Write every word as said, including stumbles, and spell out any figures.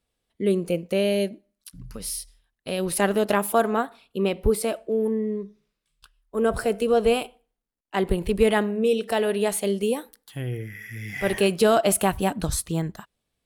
lo intenté pues, eh, usar de otra forma y me puse un, un objetivo de, al principio eran mil calorías el día, sí. Porque yo es que hacía doscientas.